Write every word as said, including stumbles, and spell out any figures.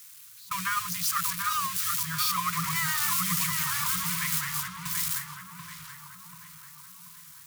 So now as he starts to go, you're showing him what you're doing.